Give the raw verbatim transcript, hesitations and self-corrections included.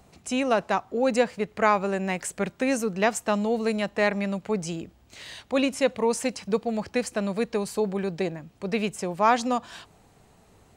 Тіла та одяг відправили на експертизу для встановлення терміну події. Поліція просить допомогти встановити особу людини. Подивіться уважно.